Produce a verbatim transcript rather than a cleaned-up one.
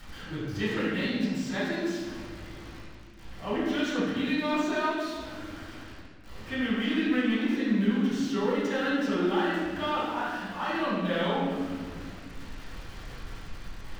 with different names and settings? Are we just repeating ourselves? Can we really bring anything new to storytelling to life? God, I, I don't know.